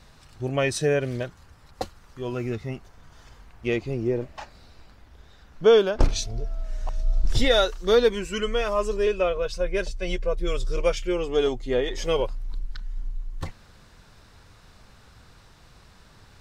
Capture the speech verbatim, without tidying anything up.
Durmayı severim ben. Yolda giderken gelirken yerim. Böyle. Şimdi Kia böyle bir zulüme hazır değildi arkadaşlar. Gerçekten yıpratıyoruz, kırbaçlıyoruz böyle bu Kia'yı. Şuna bak.